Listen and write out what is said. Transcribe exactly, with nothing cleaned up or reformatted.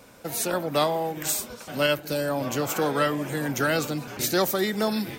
I have several dogs left there on Jill Store Road here in Dresden. Still feeding them.